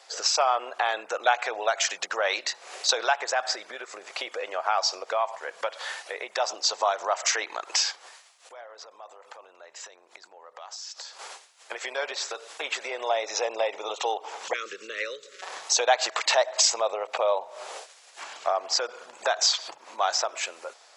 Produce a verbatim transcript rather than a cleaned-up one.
the sun, and that lacquer will actually degrade. So lacquer is absolutely beautiful if you keep it in your house and look after it, but it doesn't survive rough treatment, whereas a mother of pearl inlaid thing is more robust. And if you notice that each of the inlays is inlaid with a little rounded nail, so it actually protects the mother of pearl. Um, so that's my assumption, but